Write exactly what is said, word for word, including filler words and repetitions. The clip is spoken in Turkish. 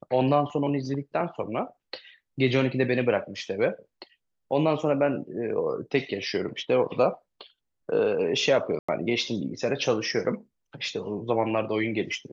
Ondan sonra onu izledikten sonra gece on ikide beni bırakmıştı eve. Ondan sonra ben e, o- tek yaşıyorum işte orada. E, şey yapıyorum hani geçtim bilgisayara çalışıyorum. İşte o zamanlarda oyun geliştiriyorum.